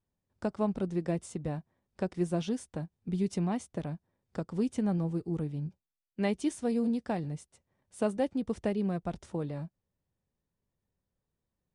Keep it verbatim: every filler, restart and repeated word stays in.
Как вам продвигать себя, как визажиста, бьюти-мастера, как выйти на новый уровень. Найти свою уникальность, создать неповторимое портфолио.